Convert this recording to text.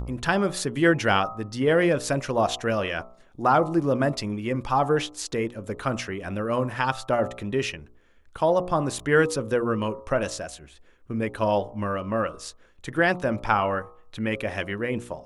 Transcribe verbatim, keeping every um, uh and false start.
In time of severe drought, the Diary of Central Australia, loudly lamenting the impoverished state of the country and their own half-starved condition, call upon the spirits of their remote predecessors, whom they call Murra Murras, to grant them power to make a heavy rainfall.